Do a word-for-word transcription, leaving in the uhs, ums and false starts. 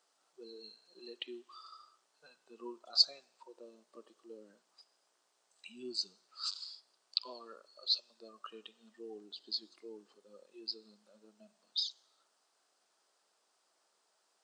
will let you uh, the role assigned for the particular user, or some other creating a role, specific role for the users and other members.